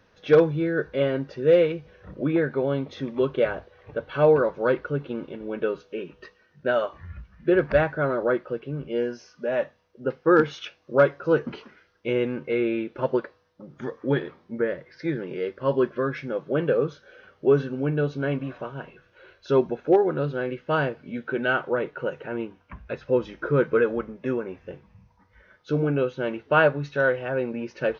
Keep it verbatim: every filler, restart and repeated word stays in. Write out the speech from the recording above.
Joe here, and today we are going to look at the power of right-clicking in Windows eight. Now, a bit of background on right-clicking is that the first right-click in a public, excuse me, a public version of Windows was in Windows ninety-five. So before Windows ninety-five, you could not right-click. I mean, I suppose you could, but it wouldn't do anything. So in Windows ninety-five, we started having these types